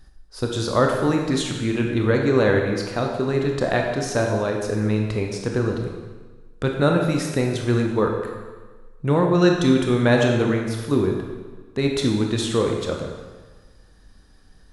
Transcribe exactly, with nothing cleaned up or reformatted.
such as artfully distributed irregularities calculated to act as satellites and maintain stability. But none of these things really work, nor will it do to imagine the rings fluid. They too would destroy each other.